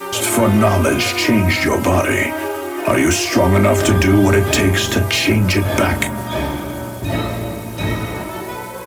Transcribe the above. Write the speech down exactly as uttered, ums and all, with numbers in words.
for knowledge changed your body. Are you strong enough to do what it takes to change it back?